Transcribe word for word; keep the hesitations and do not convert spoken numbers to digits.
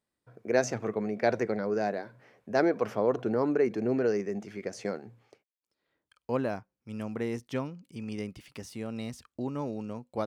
Gracias por comunicarte con Audara. Dame por favor tu nombre y tu número de identificación. Hola, mi nombre es John y mi identificación es uno uno cuatro.